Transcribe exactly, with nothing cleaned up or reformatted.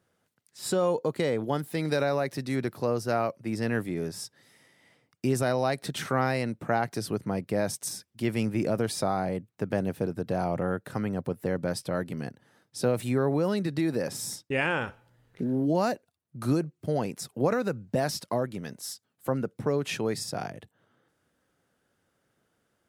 So, okay, one thing that I like to do to close out these interviews is I like to try and practice with my guests giving the other side the benefit of the doubt or coming up with their best argument. So if you're willing to do this, yeah, what good points, what are the best arguments from the pro-choice side?